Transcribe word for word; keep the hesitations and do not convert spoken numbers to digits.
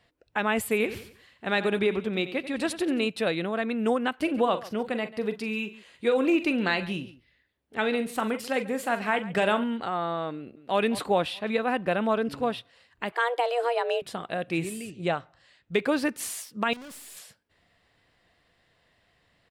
Am I safe? Am I going to be able to make it? You're just in nature, you know what I mean? No, nothing works, no connectivity. You're only eating Maggie. I mean, in summits like this, I've had garam um, orange squash. Have you ever had garam orange squash? I can't tell you how yummy it uh, tastes. Really? Yeah. Because it's minus